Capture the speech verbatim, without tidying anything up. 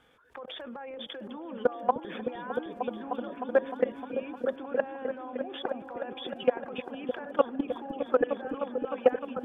Potrzeba jeszcze dużo zmian i dużo inwestycji, które no, muszą polepszyć jakość i pracowników, zarówno jak i